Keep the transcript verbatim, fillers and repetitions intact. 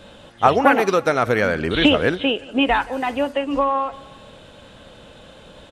¿Alguna bueno, anécdota en la Feria del Libro, sí, Isabel? Sí, mira, una yo tengo...